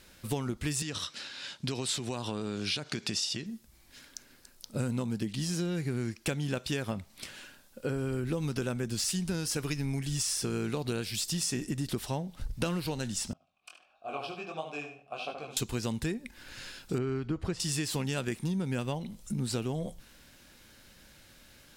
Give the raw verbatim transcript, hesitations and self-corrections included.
avons le plaisir de recevoir Jacques Tessier, un homme d'église, Camille Lapierre, euh, l'homme de la médecine, Séverine Moulis, euh, l'ordre de la justice et Édith Lefranc dans le journalisme. Alors je vais demander à chacun de se présenter, euh, de préciser son lien avec Nîmes, mais avant, nous allons